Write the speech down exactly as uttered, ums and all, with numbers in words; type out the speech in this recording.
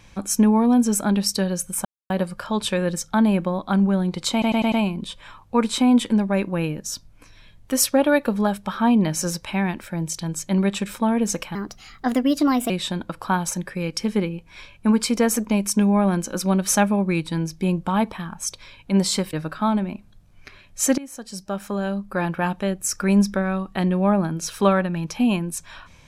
New Orleans is understood as the site of a culture that is unable, unwilling to change, or to change in the right ways. This rhetoric of left-behindness is apparent, for instance, in Richard Florida's account of the regionalization of class and creativity, in which he designates New Orleans as one of several regions being bypassed in the shift of economy. Cities such as Buffalo, Grand Rapids, Greensboro, and New Orleans, Florida maintains,